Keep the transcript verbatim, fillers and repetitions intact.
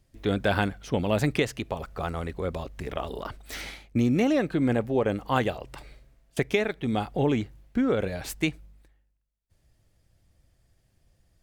Työn tähän suomalaisen keskipalkkaan noin niin kuin about tirallaan. Niin neljänkymmenen vuoden ajalta se kertymä oli pyöreästi